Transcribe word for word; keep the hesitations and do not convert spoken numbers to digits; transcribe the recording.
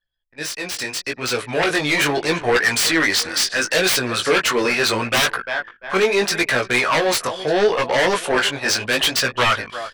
In this instance, it was of more than usual import and seriousness, as Edison was virtually his own backer, putting into the company almost the whole of all the fortune his inventions had brought him.